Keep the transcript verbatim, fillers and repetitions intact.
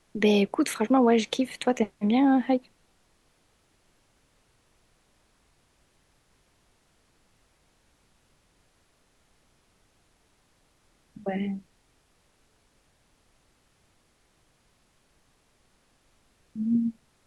Ben écoute, franchement, ouais, je kiffe. Toi, t'aimes bien, hein, Hike? Ouais.